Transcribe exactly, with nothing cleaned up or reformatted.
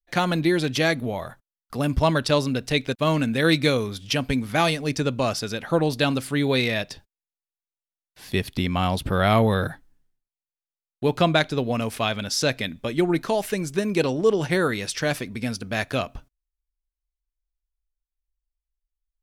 commandeers a Jaguar. Glenn Plummer tells him to take the phone, and there he goes, jumping valiantly to the bus as it hurtles down the freeway at fifty miles per hour. We'll come back to the one oh five in a second, but you'll recall things then get a little hairy as traffic begins to back up.